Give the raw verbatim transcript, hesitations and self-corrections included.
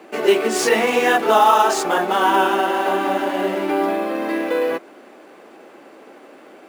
They can say I've lost my mind.